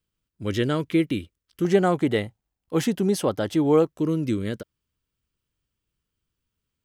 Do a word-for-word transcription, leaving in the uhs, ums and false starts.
म्हजें नांव केटी, तुजें नांव कितें? अशी तुमी स्वताची वळख करून दिवं येता.